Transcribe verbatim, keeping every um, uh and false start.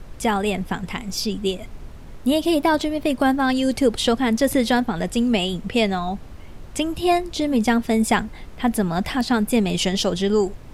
教练访谈系列。你也可以到 Jimmy Fig 官方 YouTube 收看这次专访的精美影片哦。今天 Jimmy 将分享他怎么踏上健美选手之路，